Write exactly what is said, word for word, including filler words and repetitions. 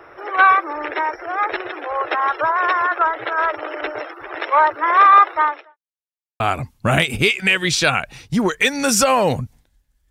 Right? Hitting every shot. You were in the zone.